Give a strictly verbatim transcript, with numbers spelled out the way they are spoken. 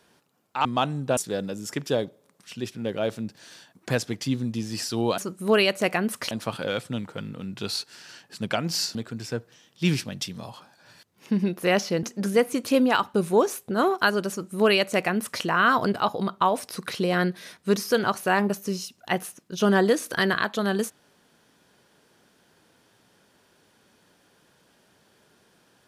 Mann das werden. Also es gibt ja schlicht und ergreifend Perspektiven, die sich so also wurde jetzt ja ganz einfach eröffnen können. Und das ist eine ganz, und deshalb liebe ich mein Team auch. Sehr schön. Du setzt die Themen ja auch bewusst, ne? Also das wurde jetzt ja ganz klar. Und auch um aufzuklären, würdest du dann auch sagen, dass du dich als Journalist, eine Art Journalist